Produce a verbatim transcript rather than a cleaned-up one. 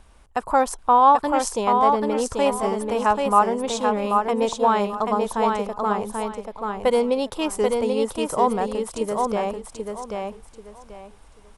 Of course, all of understand course, all that in many places in they many have places modern machinery have modern and make wine along scientific lines. Scientific lines. But in many cases, but in they many use cases, these old methods to this day. To this day.